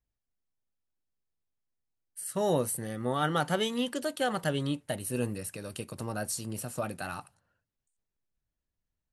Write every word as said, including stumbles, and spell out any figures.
そうですね。もう、あの、まあ、食べに行くときは、まあ、食べに行ったりするんですけど、結構友達に誘われたら。